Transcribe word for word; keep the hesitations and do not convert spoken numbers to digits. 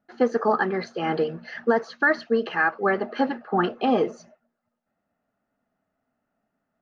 Physical understanding, let's first recap where the pivot point is.